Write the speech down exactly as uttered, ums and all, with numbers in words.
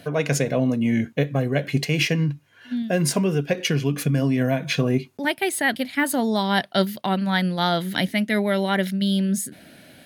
Like I said, I only knew it by reputation. And some of the pictures look familiar, actually. Like I said, it has a lot of online love. I think there were a lot of memes